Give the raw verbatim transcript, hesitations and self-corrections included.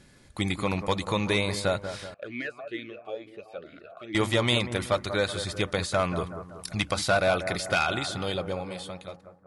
quindi con un po' di condensa, è un mezzo che non può infezionare. Quindi ovviamente il fatto che adesso si stia pensando di passare al cristallis, noi l'abbiamo messo anche l'altra